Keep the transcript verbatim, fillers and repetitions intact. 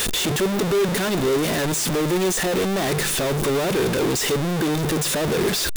She took the bird kindly, and smoothing his head and neck, felt the letter that was hidden beneath its feathers.